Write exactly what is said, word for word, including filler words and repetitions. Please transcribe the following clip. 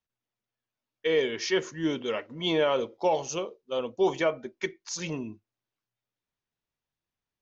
est le chef-lieu de la gmina de Korze, dans le powiat de Kętrzyn.